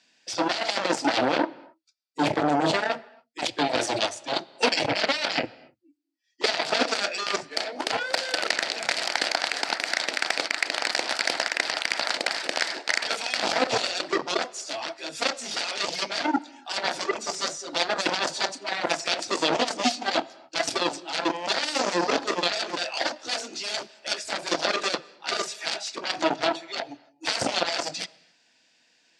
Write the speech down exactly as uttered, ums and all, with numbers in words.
So, mein Name ist Manuel, ich bin der Michael, ich bin der Sebastian und ich bin der Martin. Ja, heute ist... Wir feiern heute Geburtstag, vierzig Jahre Himmel, aber für uns ist das bei Robert trotzdem was ganz Besonderes. Nicht nur, dass wir uns eine neue Look und neue auch präsentieren, extra für heute alles fertig gemacht und natürlich auch passenderweise die